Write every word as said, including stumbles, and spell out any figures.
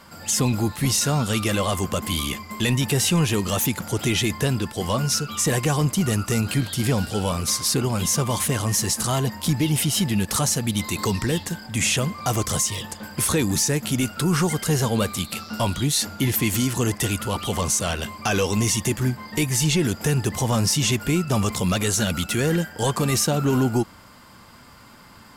Son goût puissant régalera vos papilles. L'indication géographique protégée thym de Provence, c'est la garantie d'un thym cultivé en Provence selon un savoir-faire ancestral qui bénéficie d'une traçabilité complète du champ à votre assiette. Frais ou sec, il est toujours très aromatique. En plus, il fait vivre le territoire provençal. Alors n'hésitez plus, exigez le thym de Provence I G P dans votre magasin habituel, reconnaissable au logo.